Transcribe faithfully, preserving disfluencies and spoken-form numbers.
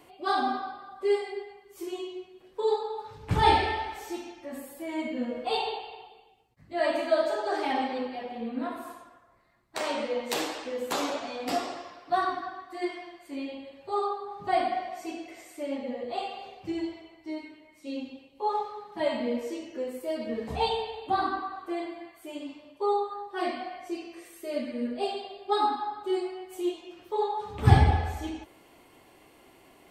one, two, three, four, five, six, seven, eight。では一度ちょっと早めにやってみます。five, six, seven, one, two, three, four, five, six, seven, eight, two, two, three, four, five, six, seven, eight, one, two, three, four, five, six, seven, eight, one, two, three, four, five, six